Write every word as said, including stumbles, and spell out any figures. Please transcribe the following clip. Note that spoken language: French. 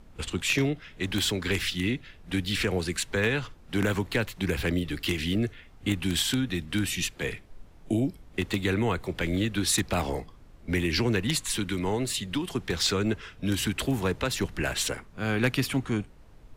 L'instruction est de son greffier, de différents experts, de l'avocate de la famille de Kevin et de ceux des deux suspects. O est également accompagné de ses parents. Mais les journalistes se demandent si d'autres personnes ne se trouveraient pas sur place. Euh, la question que